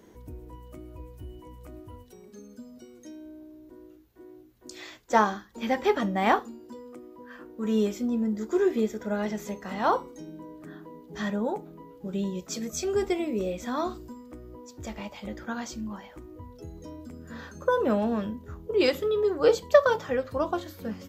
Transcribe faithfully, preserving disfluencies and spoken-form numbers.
자, 대답해봤나요? 우리 예수님은 누구를 위해서 돌아가셨을까요? 바로 우리 유치부 친구들을 위해서 십자가에 달려 돌아가신 거예요. 그러면 우리 예수님이 왜 십자가에 달려 돌아가셨어야